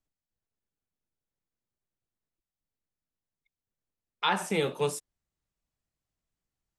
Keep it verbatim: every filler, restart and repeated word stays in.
Assim, eu consigo.